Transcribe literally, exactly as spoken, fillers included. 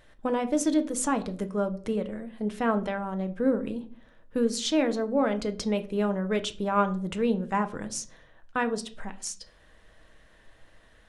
When I visited the site of the Globe Theatre and found thereon a brewery, whose shares are warranted to make the owner rich beyond the dream of avarice, I was depressed.